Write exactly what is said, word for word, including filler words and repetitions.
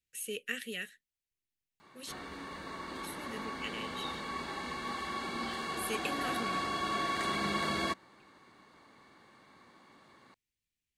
C'est arrière. Oui. Trop de décalage. C'est énorme.